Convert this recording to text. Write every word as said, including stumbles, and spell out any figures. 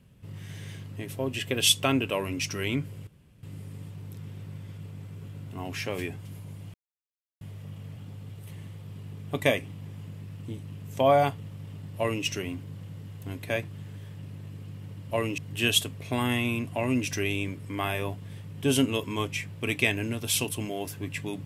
If I just get a standard orange dream, and I'll show you. Okay, fire, orange dream. Okay, orange, just a plain orange dream male. Doesn't look much, but again another subtle morph which will